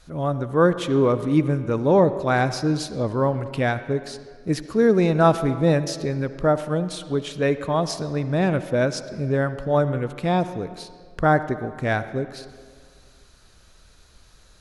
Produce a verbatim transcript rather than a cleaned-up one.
on the virtue of even the lower classes of Roman Catholics is clearly enough evinced in the preference which they constantly manifest in their employment of Catholics, practical Catholics,